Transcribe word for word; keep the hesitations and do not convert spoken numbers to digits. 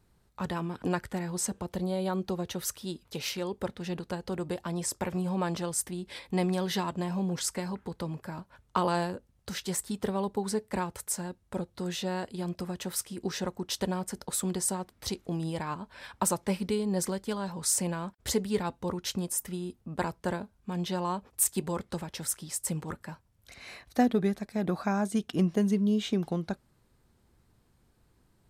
Adam, na kterého se patrně Jan Tovačovský těšil, protože do této doby ani z prvního manželství neměl žádného mužského potomka, ale to štěstí trvalo pouze krátce, protože Jan Tovačovský už roku čtrnáct osmdesát tři umírá a za tehdy nezletilého syna přebírá poručnictví bratr manžela Ctibor Tovačovský z Cimburka. V té době také dochází k intenzivnějším kontaktům